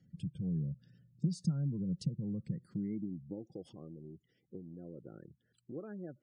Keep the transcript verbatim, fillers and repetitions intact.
tutorial. This time we're going to take a look at creating vocal harmony in Melodyne. What I have